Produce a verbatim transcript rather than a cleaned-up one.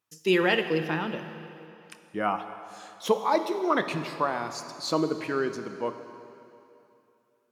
Theoretically found it. Yeah. So I do want to contrast some of the periods of the book